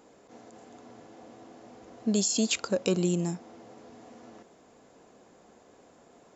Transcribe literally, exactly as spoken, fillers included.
лисичка элина